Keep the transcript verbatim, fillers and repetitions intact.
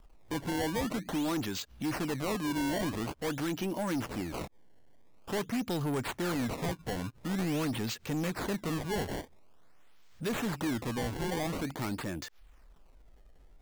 If you're allergic to oranges, you should avoid eating oranges or drinking orange juice. For people who experience heartburn, eating oranges can make symptoms worse. This is due to their high acid content.